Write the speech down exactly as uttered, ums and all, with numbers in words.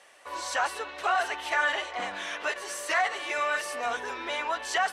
I suppose I counted in, but to say that you must know that me will just